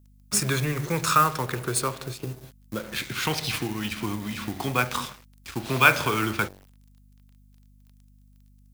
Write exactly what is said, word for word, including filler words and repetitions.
C'est devenu une contrainte en quelque sorte aussi. Bah, je pense qu'il faut, il faut, il faut combattre. Il faut combattre le fait